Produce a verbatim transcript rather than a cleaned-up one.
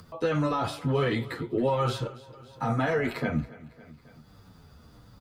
them last week was American.